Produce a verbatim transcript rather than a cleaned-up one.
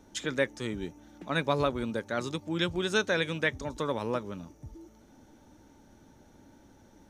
পরিষ্কার দেখতে হইবে, অনেক ভালো লাগবে কিন্তু দেখতে। আর যদি পুড়ে পুড়ে যায় তাহলে কিন্তু দেখতে অতটা ভালো লাগবে না।